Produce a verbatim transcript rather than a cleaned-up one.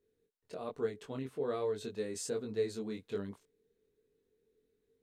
to operate twenty-four hours a day, seven days a week during